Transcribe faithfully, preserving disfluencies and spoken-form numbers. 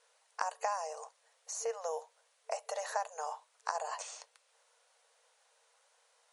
Ar gael, sylw, edrych arno, arall.